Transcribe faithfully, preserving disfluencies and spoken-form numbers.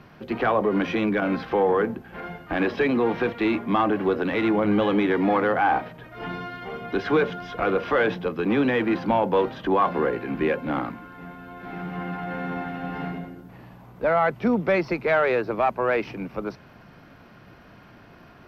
fifty caliber machine guns forward and a single fifty mounted with an eighty-one millimeter mortar aft. The Swifts are the first of the new Navy small boats to operate in Vietnam. There are two basic areas of operation for the